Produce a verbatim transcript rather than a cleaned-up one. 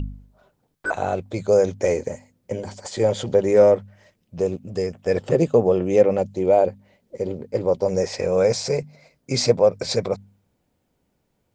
al Pico del Teide. En la estación superior del, del teleférico volvieron a activar el, el botón de S O S y se, se